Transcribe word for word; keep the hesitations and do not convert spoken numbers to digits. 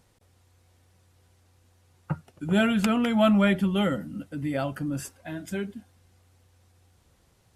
"There is only one way to learn," the alchemist answered.